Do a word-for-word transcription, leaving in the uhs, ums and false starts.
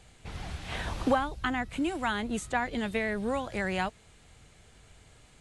Well, on our canoe run, you start in a very rural area.